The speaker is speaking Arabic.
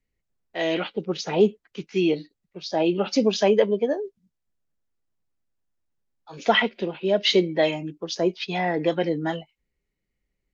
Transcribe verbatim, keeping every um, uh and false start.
آه رحت بورسعيد كتير. بورسعيد، رحتي بورسعيد قبل كده؟ انصحك تروحيها بشده، يعني بورسعيد فيها جبل الملح.